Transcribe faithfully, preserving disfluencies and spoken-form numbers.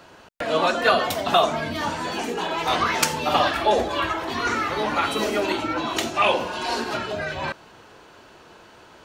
耳环掉了，好，好，好，哦，不用打这么用力，哦。